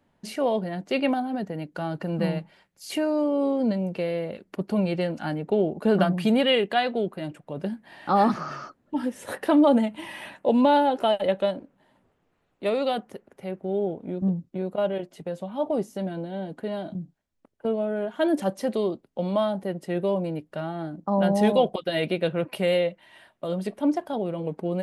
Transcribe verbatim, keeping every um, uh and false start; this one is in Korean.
쉬워. 그냥 찌기만 하면 되니까. 근데 어. 치우는 게 보통 일은 아니고 그래서 난 어. 비닐을 깔고 그냥 줬거든. 어. 싹 한 번에 엄마가 약간 여유가 되- 되고 육, 응. 육아를 집에서 하고 있으면은 그냥 응. 그걸 하는 자체도 엄마한테는 즐거움이니까 난 어. 즐거웠거든. 아기가 그렇게 막 음식 탐색하고 이런 걸